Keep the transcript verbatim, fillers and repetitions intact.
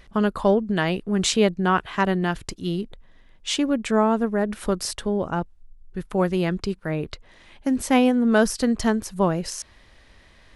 On a cold night, when she had not had enough to eat, she would draw the red footstool up before the empty grate and say in the most intense voice,